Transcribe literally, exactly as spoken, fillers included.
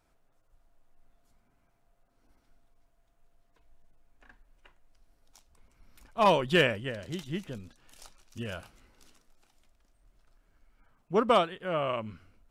Oh, yeah, yeah. He, he can, yeah. What about, um,